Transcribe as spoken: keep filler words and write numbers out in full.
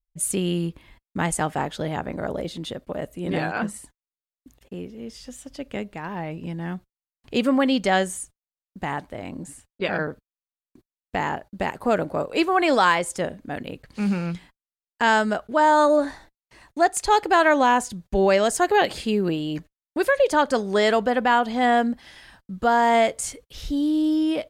see myself actually having a relationship with, you know, yeah. he, he's just such a good guy, you know, even when he does bad things yeah. or bad, bad, quote unquote, even when he lies to Monique. Mm-hmm. Um, well, let's talk about our last boy. Let's talk about Huey. We've already talked a little bit about him, but he